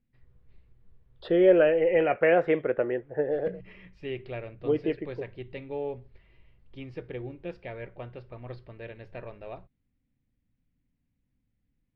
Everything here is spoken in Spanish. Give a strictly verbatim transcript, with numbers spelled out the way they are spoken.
Sí, en la, en la peda siempre también. Sí, claro, Muy entonces pues típico. aquí tengo quince preguntas que a ver cuántas podemos responder en esta ronda, ¿va?